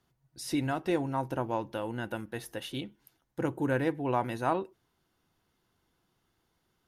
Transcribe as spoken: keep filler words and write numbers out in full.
Si no té una altra volta una tempesta així, procuraré volar més alt